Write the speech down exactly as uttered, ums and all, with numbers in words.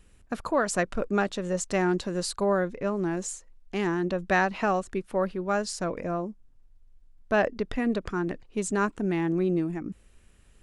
Of course, I put much of this down to the score of illness and of bad health before he was so ill. But depend upon it, he's not the man we knew him.